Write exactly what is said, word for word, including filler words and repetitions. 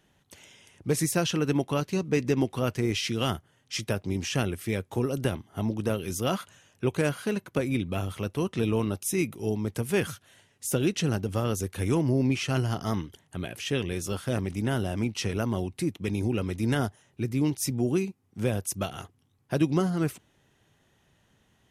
בסיסה של הדמוקרטיה בדמוקרטיה ישירה, שיטת ממשל לפיה כל אדם המוגדר אזרח לוקח חלק פעיל בהחלטות ללא נציג או מתווך. שריד של הדבר הזה כיום הוא משאל העם, המאפשר לאזרחי המדינה להעמיד שאלה מהותית בניהול המדינה לדיון ציבורי והצבעה. הדוגמה המפ...